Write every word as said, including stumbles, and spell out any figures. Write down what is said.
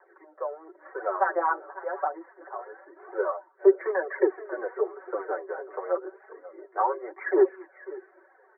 心中是啊，大家比较少去思考的事情。是啊，所以军人确实真的是我们社会上一个很重要的职业，然后也确实确实